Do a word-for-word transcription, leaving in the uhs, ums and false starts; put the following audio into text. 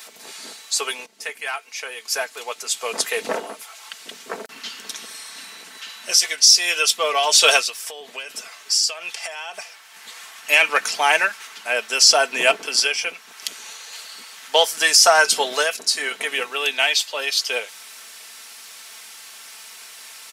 so we can take you out and show you exactly what this boat's capable of. As you can see, this boat also has a full width sun pad and recliner. I have this side in the up position. Both of these sides will lift to give you a really nice place to